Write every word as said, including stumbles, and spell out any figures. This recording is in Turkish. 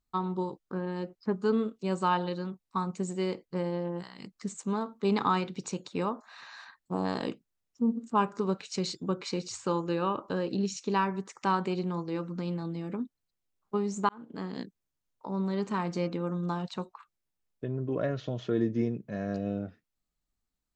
bu, eee, kadın yazarların fantezi, eee, kısmı beni ayrı bir çekiyor. Eee, çünkü farklı bakış aşı bakış açısı oluyor. Eee, ilişkiler bir tık daha derin oluyor, buna inanıyorum. O yüzden, eee, onları tercih ediyorum daha çok. Senin bu en son söylediğin, eee